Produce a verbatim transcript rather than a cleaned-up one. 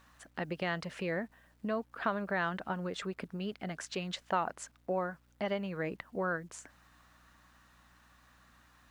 I began to fear, no common ground on which we could meet and exchange thoughts, or, at any rate, words.